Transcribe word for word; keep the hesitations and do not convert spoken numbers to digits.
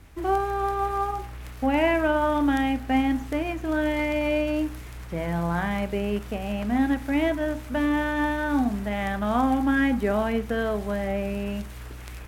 Oh, where all my fancies lay, till I became an apprentice bound, and all my joys away.